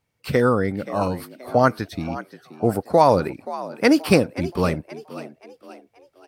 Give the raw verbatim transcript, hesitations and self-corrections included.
caring of quantity over quality. And he can't be blamed.